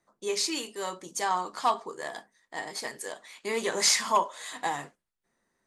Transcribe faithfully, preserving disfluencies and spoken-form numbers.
也是一个比较靠谱的呃选择，因为有的时候呃